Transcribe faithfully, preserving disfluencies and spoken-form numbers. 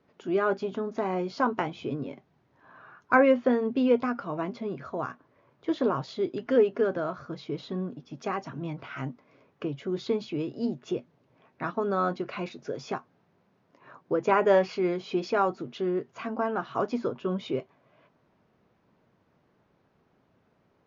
主要集中在上半学年。二月份毕业大考完成以后啊，就是老师一个一个的和学生以及家长面谈，给出升学意见，然后呢就开始择校。我家的是学校组织参观了好几所中学，